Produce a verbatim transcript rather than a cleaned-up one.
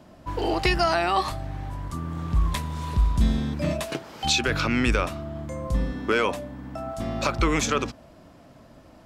어디 가요? 집에 갑니다. 왜요? 박도경 씨라도